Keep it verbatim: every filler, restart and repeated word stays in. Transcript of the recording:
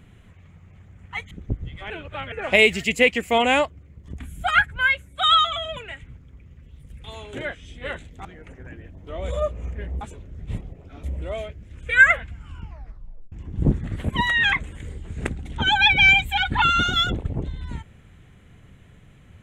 Hey, did you take your phone out? Fuck my phone! Oh, here, here. I think that's a good idea. Throw it. Here. Throw it. Here.